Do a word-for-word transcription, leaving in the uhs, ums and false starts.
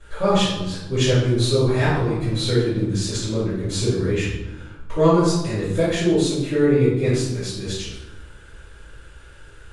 Cautions, which have been so happily concerted in the system under consideration, promise an effectual security against this mischief.